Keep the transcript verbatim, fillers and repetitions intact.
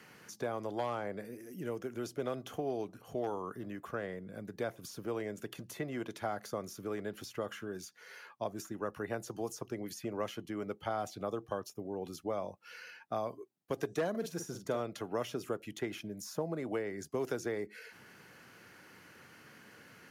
down the line, you know, there's been untold horror in Ukraine, and the death of civilians, the continued attacks on civilian infrastructure is obviously reprehensible. It's something we've seen Russia do in the past in other parts of the world as well. Uh, but the damage this has done to Russia's reputation in so many ways, both as a